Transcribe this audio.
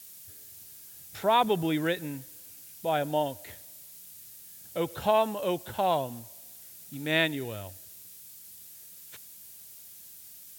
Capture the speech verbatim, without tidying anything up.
probably written by a monk. O come, O come, Emmanuel.